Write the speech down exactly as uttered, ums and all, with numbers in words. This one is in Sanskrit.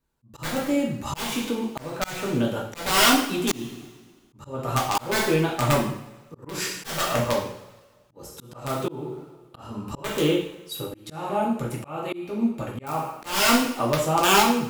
भवते भाषितुम् अवकाशं न दत्तवान् इति भवतः आरोपेण अहं रुष्टः अभवम्। वस्तुतः तु अहं भवते स्वविचारान् प्रतिपादयितुं पर्याप्तान् अवसरान्